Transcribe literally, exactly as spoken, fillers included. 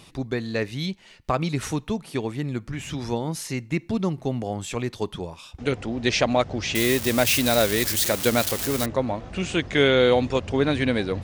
Poubelle la vie, parmi les photos qui reviennent le plus souvent, c'est dépôts d'encombrants sur les trottoirs. De tout, des chambres à coucher, des machines à laver, jusqu'à deux mètres cubes d'encombrants. Tout ce qu'on peut trouver dans une maison.